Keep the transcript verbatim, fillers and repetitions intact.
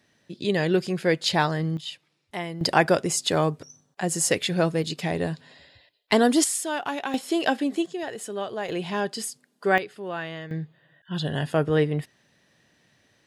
you know, looking for a challenge, and I got this job as a sexual health educator. And I'm just so, I, I think, I've been thinking about this a lot lately, how just grateful I am. I don't know if I believe in